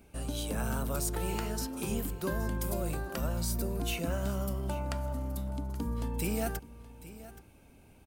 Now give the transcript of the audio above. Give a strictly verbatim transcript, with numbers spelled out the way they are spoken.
Я воскрес и в дом твой постучал. Ты от